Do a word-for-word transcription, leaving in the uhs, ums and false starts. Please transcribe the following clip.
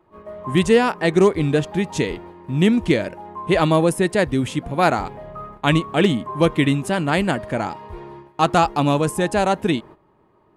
Vijaya agro इंडस्ट्रीजचे निमकेअर हे अमावस्येच्या दिवशी फवारा आणि अळी व किडींचा नायनाट करा. आता अमावस्येच्या रात्री